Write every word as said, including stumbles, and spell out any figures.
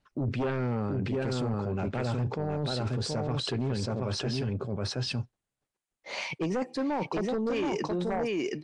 ou bien, ou bien qu'on n'a pas la réponse, il faut savoir tenir une conversation. Une conversation. Exactement. Quand Exactement. on est, quand devant, on est